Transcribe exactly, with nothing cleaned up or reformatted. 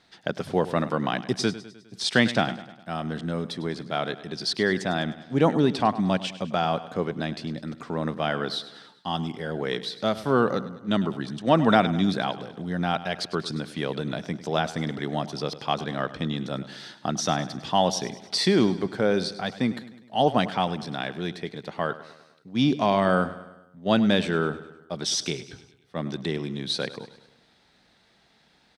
at the forefront of our mind. It's a, it's a strange time. Um, there's no two ways about it. It is a scary time. We don't really talk much about COVID nineteen and the coronavirus on the airwaves uh, for a number of reasons. One, we're not a news outlet. We are not experts in the field, and I think the last thing anybody wants is us positing our opinions on, on science and policy. Two, because I think all of my colleagues and I have really taken it to heart. We are one measure of escape from the daily news cycle.